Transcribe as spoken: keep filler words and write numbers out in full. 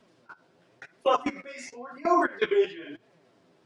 Fucking base board yogurt division.